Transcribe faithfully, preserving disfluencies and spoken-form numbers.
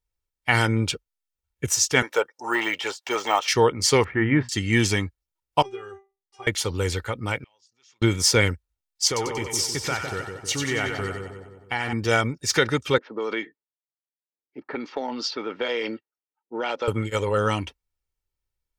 And it's a stent that really just does not shorten. So if you're used to using other types of laser cut nitinol, this will do the same. So it's, it's accurate. It's really accurate. And um, it's got good flexibility. It conforms to the vein rather than the other way around.